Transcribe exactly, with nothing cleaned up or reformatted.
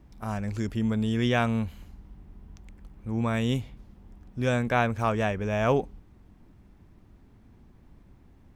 อ่านหนังสือพิมพ์วันนี้หรือยังรู้ไหมเรื่องการเป็นข่าวใหญ่ไปแล้ว